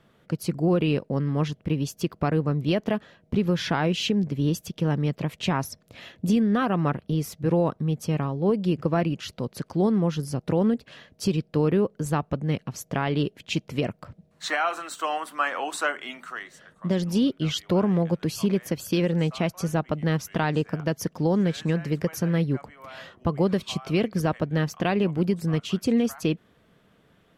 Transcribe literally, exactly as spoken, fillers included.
категории он может привести к порывам ветра, превышающим двести километров в час. Дин Нарамар из Бюро метеорологии говорит, что циклон может затронуть территорию Западной Австралии в четверг. Дожди и шторм могут усилиться в северной части Западной Австралии, когда циклон начнет двигаться на юг. Погода в четверг в Западной Австралии будет в значительной степени